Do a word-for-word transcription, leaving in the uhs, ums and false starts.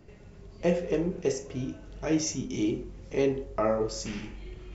F M S P I C A and R C